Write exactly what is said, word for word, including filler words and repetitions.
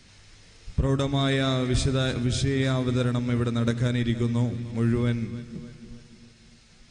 പ്രൗഢമായ വിശദ വിഷയാവതരണം ഇവിടെ നടക്കാനിരിക്കുന്നു. മുഴുവൻ